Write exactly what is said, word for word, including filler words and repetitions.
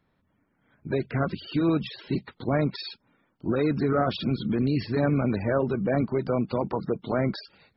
They cut huge, thick planks, laid the Russians beneath them, and held a banquet on top of the planks,